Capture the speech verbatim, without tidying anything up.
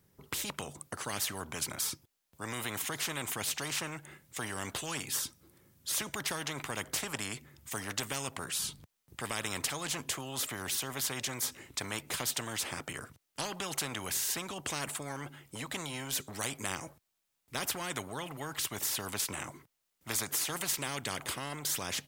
people across your business, removing friction and frustration for your employees, supercharging productivity for your developers, providing intelligent tools for your service agents to make customers happier, all built into a single platform you can use right now. That's why the world works with ServiceNow. Visit servicenow.com slash